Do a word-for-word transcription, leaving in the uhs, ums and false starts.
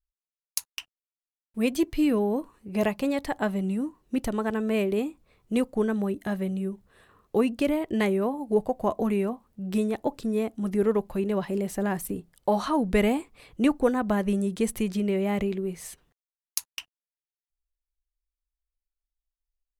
Wĩ G P O, gera Kenyatta Avenue, mita magana merĩ, nĩ ũkuona Moi Avenue. Ũingĩre nayo guoko kwa ũrĩo nginya ũkinye mũthiũrũrũko-inĩ wa Haile Selassie. O hau mbere, nĩ ũkuona mbathi nyingĩ stage-inĩ ĩyo ya Railways.